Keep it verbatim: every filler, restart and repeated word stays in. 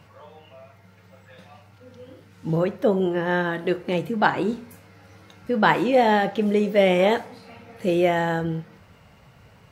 Mỗi tuần được ngày thứ bảy, thứ bảy Kim Ly về á thì